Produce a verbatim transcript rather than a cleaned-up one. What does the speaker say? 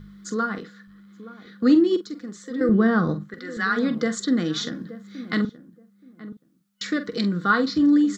life. We need to consider well the desired destination and trip invitingly